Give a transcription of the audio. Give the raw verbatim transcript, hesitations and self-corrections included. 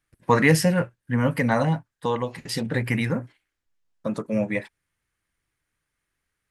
Podría ser, primero que nada, todo lo que siempre he querido, tanto como viajar.